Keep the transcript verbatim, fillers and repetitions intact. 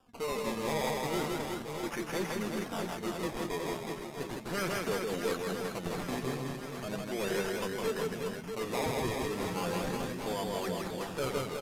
Unemployed.